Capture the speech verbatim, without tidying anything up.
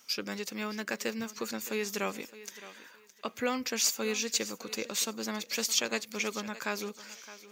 że będzie to miało negatywny wpływ na twoje zdrowie. Oplączesz swoje życie wokół tej osoby, zamiast przestrzegać Bożego nakazu